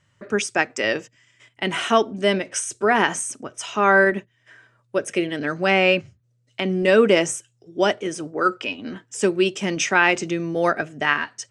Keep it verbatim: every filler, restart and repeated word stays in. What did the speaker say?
perspective and help them express what's hard, what's getting in their way, and notice what is working so we can try to do more of that